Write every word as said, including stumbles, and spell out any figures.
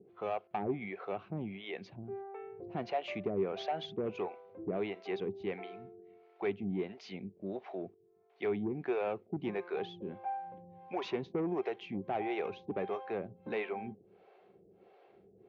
和白语和汉语演唱。汉腔曲调有三十多种，表演节奏简明，规矩严谨古朴，有严格固定的格式。目前收录的剧大约有四百多个，内容